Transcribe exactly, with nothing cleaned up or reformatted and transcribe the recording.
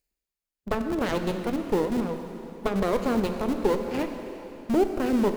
đóng lại những cánh cửa một và mở ra những cánh cửa khác, bước qua một